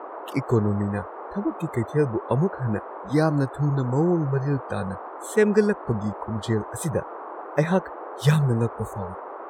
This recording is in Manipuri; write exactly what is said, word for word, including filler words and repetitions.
ꯏꯀꯣꯅꯣꯃꯤꯅ ꯊꯕꯛꯀꯤ ꯀꯩꯊꯦꯜꯕꯨ ꯑꯃꯨꯛ ꯍꯟꯅ ꯌꯥꯝꯅ ꯊꯨꯅ ꯃꯑꯣꯡ ꯃꯔꯤꯜ ꯇꯥꯅ ꯁꯦꯝꯒꯠꯂꯛꯄꯒꯤ ꯈꯣꯡꯖꯦꯜ ꯑꯁꯤꯗ ꯑꯩꯍꯥꯛ ꯌꯥꯝꯅ ꯉꯛꯄ ꯐꯥꯎꯏ ꯫